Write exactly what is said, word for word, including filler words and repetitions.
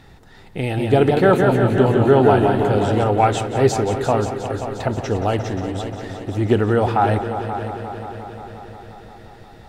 And you got to be careful when you're doing the real lighting, because you got to watch basically what color or temperature light you're using. If you get a real high